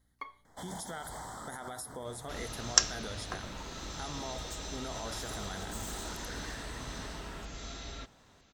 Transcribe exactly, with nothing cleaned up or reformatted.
هیچ وقت به هوسبازها اعتماد نداشتم، اما اونا عاشق منن.